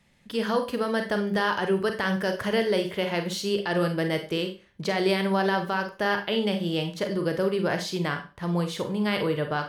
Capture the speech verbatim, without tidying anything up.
ꯒꯤ ꯍꯧꯈꯤꯕ ꯃꯇꯝꯗ ꯑꯔꯨꯕ ꯇꯥꯡꯀꯛ ꯈꯔ ꯂꯩꯈ꯭ꯔꯦ ꯍꯥꯏꯕꯁꯤ ꯑꯔꯣꯟꯕ ꯅꯠꯇꯦ꯫ ꯖꯥꯂꯤꯌꯥꯟꯋꯥꯂꯥ ꯕꯥꯒꯇ ꯑꯩꯅ ꯍꯌꯦꯡ ꯆꯠꯂꯨꯒꯗꯧꯔꯤꯕ ꯑꯁꯤꯅ ꯊꯝꯃꯣꯏ ꯁꯣꯛꯅꯤꯡꯉꯥꯏ ꯑꯣꯏꯔꯕ